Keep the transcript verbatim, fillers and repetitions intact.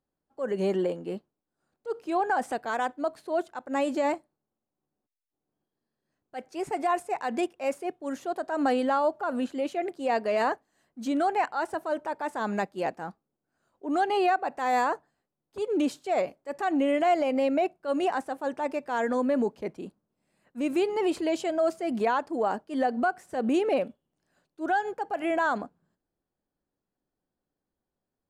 को घेर लेंगे। तो क्यों न सकारात्मक सोच अपनाई जाए। पच्चीस हजार से अधिक ऐसे पुरुषों तथा महिलाओं का विश्लेषण किया गया जिन्होंने असफलता का सामना किया था। उन्होंने यह बताया कि निश्चय तथा निर्णय लेने में कमी असफलता के कारणों में मुख्य थी। विभिन्न विश्लेषणों से ज्ञात हुआ कि लगभग सभी में तुरंत परिणाम